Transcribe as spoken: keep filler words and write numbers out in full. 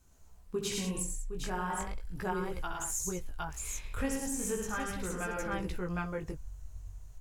which means God, God with us. With us. Christmas is a time Christmas to remember, is a time to remember the